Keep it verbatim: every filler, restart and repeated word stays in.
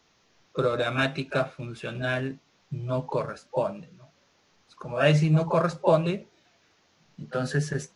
programática funcional no corresponde, ¿no? Como va a decir no corresponde, entonces